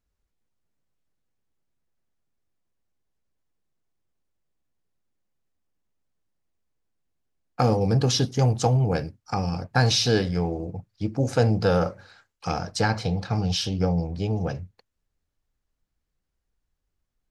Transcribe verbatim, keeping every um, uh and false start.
呃，我们都是用中文，呃，但是有一部分的呃家庭他们是用英文。